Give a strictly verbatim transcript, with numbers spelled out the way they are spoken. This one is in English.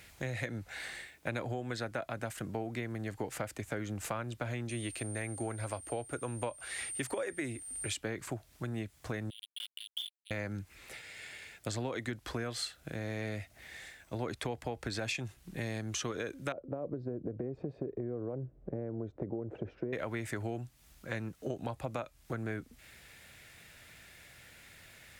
Um, and at home is a, di- a different ball game when you've got fifty thousand fans behind you. You can then go and have a pop at them, but you've got to be respectful when you play. Um, there's a lot of good players, uh, a lot of top opposition, um, so it, that that was the, the basis of our run, um, was to go and frustrate away from home and open up a bit when we